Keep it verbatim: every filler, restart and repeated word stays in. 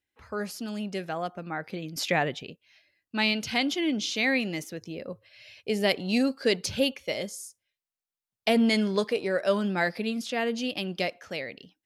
personally develop a marketing strategy. My intention in sharing this with you is that you could take this and then look at your own marketing strategy and get clarity.